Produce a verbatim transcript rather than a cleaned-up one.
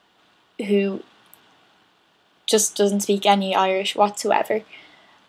who just doesn't speak any Irish whatsoever,